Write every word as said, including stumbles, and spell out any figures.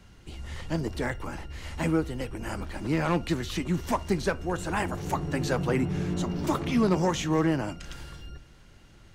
I'm the Dark One. I wrote the Necronomicon. Yeah, I don't give a shit. You fuck things up worse than I ever fucked things up, lady. So fuck you and the horse you rode in on.